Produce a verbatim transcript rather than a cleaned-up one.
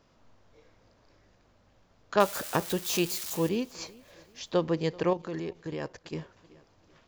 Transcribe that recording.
как отучить курить чтобы не трогали грядки